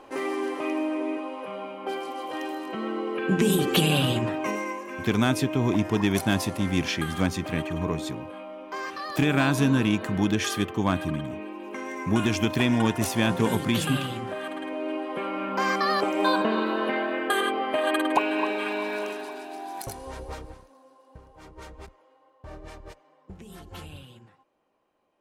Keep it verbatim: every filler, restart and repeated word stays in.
чотирнадцятого і по дев'ятнадцятий вірші з двадцять третього розділу. Три рази на рік будеш святкувати мені. Будеш дотримувати свято опрісноків.